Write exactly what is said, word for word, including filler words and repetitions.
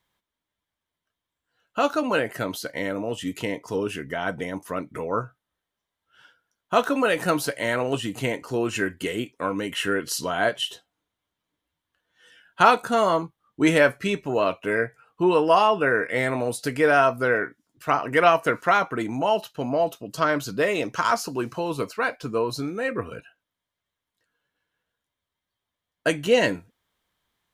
How come when it comes to animals, you can't close your goddamn front door? How come when it comes to animals, you can't close your gate or make sure it's latched? How come we have people out there who allow their animals to get out of their get off their property multiple, multiple times a day and possibly pose a threat to those in the neighborhood? Again,